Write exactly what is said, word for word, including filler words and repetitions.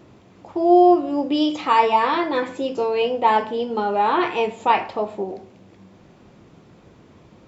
Kuih Ubi Kayu Nasi Goreng Daging Merah and Fried Tofu